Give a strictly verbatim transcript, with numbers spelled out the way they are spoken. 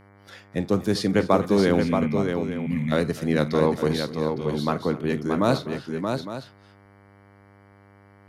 Entonces siempre parto de un parto de un, una vez definida todo, pues, todo, pues el marco del proyecto y demás, proyecto y demás.